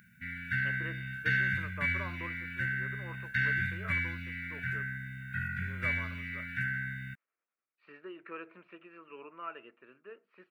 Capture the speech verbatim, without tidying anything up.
Yani direkt beşinci sınıftan sonra Anadolu Lisesi'ne giriyordun. Ortaokul ve liseyi Anadolu Lisesi'nde okuyordun. Bizim zamanımızda. Sizde ilköğretim sekiz yıl zorunlu hale getirildi. Siz